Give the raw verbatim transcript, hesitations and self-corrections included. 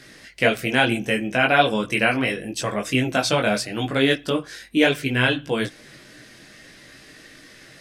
que al final intentar algo, tirarme chorrocientas horas en un proyecto y al final pues